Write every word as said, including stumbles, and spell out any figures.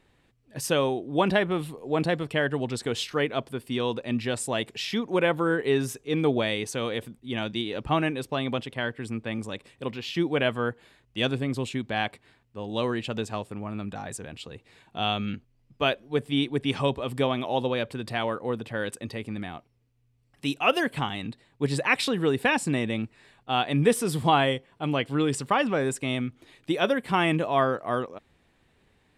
So one type of one type of character will just go straight up the field and just like shoot whatever is in the way. So if, you know, the opponent is playing a bunch of characters and things, like it'll just shoot whatever. The other things will shoot back. They'll lower each other's health and one of them dies eventually. Um, but with the with the hope of going all the way up to the tower or the turrets and taking them out. The other kind, which is actually really fascinating, uh, and this is why I'm like really surprised by this game. The other kind are are